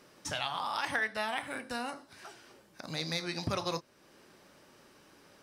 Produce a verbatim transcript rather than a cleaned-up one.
I said, oh, I heard that, I heard that. Maybe, maybe we can put a little